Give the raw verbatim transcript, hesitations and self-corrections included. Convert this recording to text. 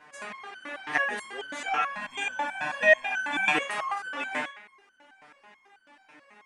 had this one shot deal that uh, he needed constantly.